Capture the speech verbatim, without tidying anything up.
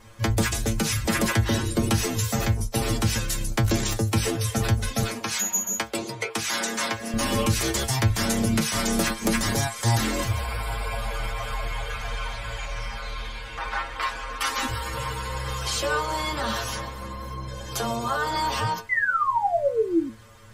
Showing off, don't wanna have